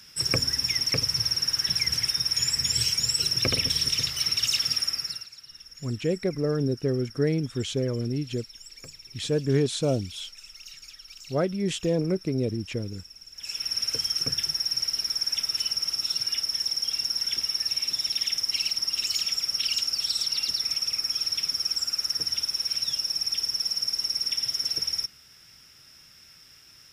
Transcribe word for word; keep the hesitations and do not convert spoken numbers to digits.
When Jacob learned that there was grain for sale in Egypt, he said to his sons, "Why do you stand looking at each other?"